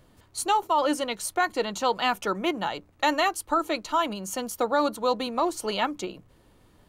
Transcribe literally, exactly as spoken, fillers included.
Snowfall isn't expected until after midnight, and that's perfect timing since the roads will be mostly empty.